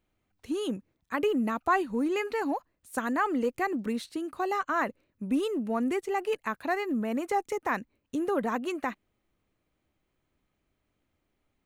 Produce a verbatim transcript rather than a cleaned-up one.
ᱛᱷᱤᱢ ᱟᱹᱰᱤ ᱱᱟᱯᱟᱭ ᱦᱩᱭ ᱞᱮᱱ ᱨᱮᱦᱚᱸ ᱥᱟᱱᱟᱢ ᱞᱮᱠᱟᱱ ᱵᱤᱥᱨᱤᱝᱠᱷᱚᱞᱟ ᱟᱨ ᱵᱤᱱ ᱵᱚᱱᱫᱮᱡ ᱞᱟᱹᱜᱤᱫ ᱟᱠᱷᱲᱟ ᱨᱮᱱ ᱢᱚᱱᱮᱡᱟᱨ ᱪᱮᱛᱟᱱ ᱤᱧ ᱫᱚ ᱨᱟᱹᱜᱤᱧ ᱛᱟᱦᱮᱸ ᱾